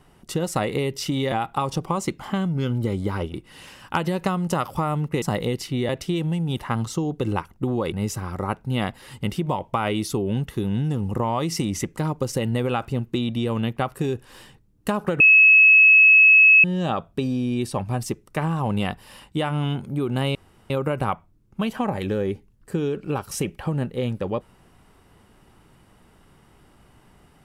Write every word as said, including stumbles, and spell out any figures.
เชื้อสายเอเชียเอาเฉพาะสิบห้าเมืองใหญ่ๆอาชญากรรมจากความเกลียดสายเอเชียที่ไม่มีทางสู้เป็นหลักด้วยในสหรัฐเนี่ยอย่างที่บอกไปสูงถึง หนึ่งร้อยสี่สิบเก้าเปอร์เซ็นต์ ในเวลาเพียงปีเดียวนะครับคือก้าวกระโดดเมื่อปีสองพันสิบเก้าเนี่ยยังอยู่ในระดับไม่เท่าไหร่เลยคือหลักสิบเท่านั้นเองแต่ว่า